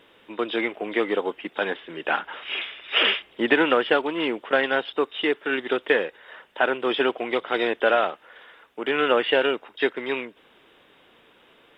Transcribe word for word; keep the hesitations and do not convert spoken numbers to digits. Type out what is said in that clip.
근본적인 공격이라고 비판했습니다. 이들은 러시아군이 우크라이나 수도 키예프를 비롯해 다른 도시를 공격하기에 따라 우리는 러시아를 국제금융